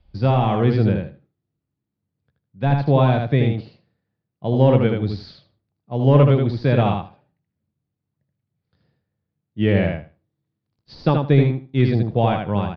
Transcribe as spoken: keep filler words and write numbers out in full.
bizarre, isn't it? That's why I think a lot of it was a lot of it was set up. Yeah, something isn't quite right.